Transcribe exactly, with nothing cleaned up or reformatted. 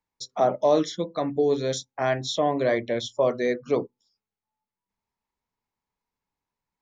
are also composers and songwriters for their group.